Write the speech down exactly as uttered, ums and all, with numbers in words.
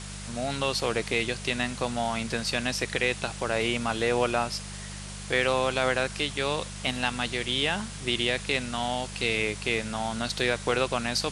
mundo, sobre que ellos tienen como intenciones secretas por ahí, malévolas, pero la verdad que yo en la mayoría diría que no, que, que no, no estoy de acuerdo con eso,